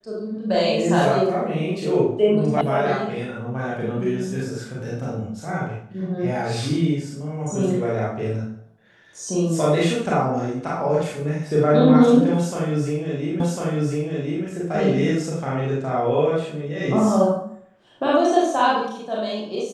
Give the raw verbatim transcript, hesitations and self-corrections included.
Todo mundo bem, sabe? Exatamente. Ô, Tem não muito va vale a trabalho. pena, não vale a pena. Eu vejo as Uhum. pessoas ficam tentando, sabe, Uhum. reagir, isso não é uma coisa que Sim. vale a pena. Só Sim. deixa o trauma e tá ótimo, né. Você vai no máximo ter Uhum. um sonhozinho ali um sonhozinho ali, mas você tá Sim. ileso, sua família tá ótima e é isso. Aham. Mas você sabe que também esse